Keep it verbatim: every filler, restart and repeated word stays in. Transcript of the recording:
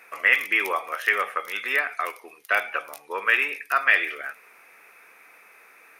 Actualment viu amb la seva família al comtat de Montgomery, a Maryland.